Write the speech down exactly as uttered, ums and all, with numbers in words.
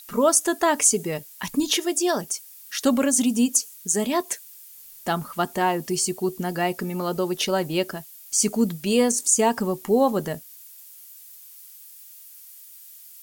Просто так себе, от нечего делать, чтобы разрядить заряд. Там хватают и секут нагайками молодого человека, секут без всякого повода.